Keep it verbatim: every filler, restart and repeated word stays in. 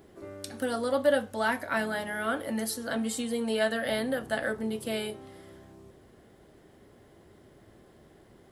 Put a little bit of black eyeliner on, and this is, I'm just using the other end of that Urban Decay